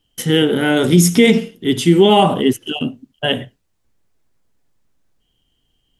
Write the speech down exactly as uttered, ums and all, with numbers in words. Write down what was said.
C'est euh, risqué, et tu vois, et ça, ouais.